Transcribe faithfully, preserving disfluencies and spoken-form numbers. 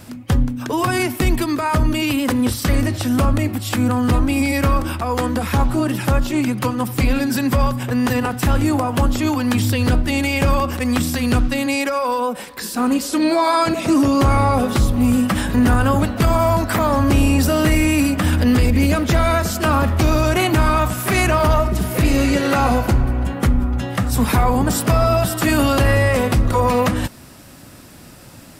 What are you thinking about me? Then you say that you love me, but you don't love me at all. I wonder how could it hurt you? You got no feelings involved. And then I tell you I want you, and you say nothing at all. And you say nothing at all. Cause I need someone who loves me, and I know it don't come easily. And maybe I'm just not good enough at all to feel your love. So how am I supposed to let go?